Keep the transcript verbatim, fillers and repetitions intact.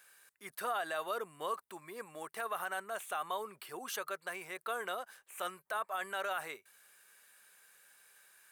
इथं आल्यावर मग तुम्ही मोठ्या वाहनांना सामावून घेऊ शकत नाही हे कळणं संताप आणणारं आहे.